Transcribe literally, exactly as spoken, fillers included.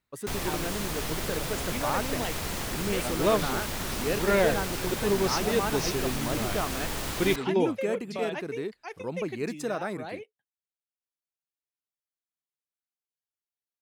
வசதி கொடுங்கன்னு நீங்க கொடுத்த ரெக்வெஸ்ட்டை பார்த்தேன். உண்மையை சொல்லணும்னா ஏற்கனவே நாங்க கொடுத்த மதிக்காம இன்னும் கேட்டுக்கிட்டே இருக்கிறது ரொம்ப எரிச்சலா தான் இருக்கு.